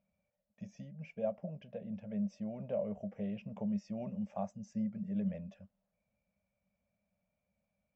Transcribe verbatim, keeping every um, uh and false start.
Die sieben Schwerpunkte der Intervention der Europäischen Kommission umfassen sieben Elemente.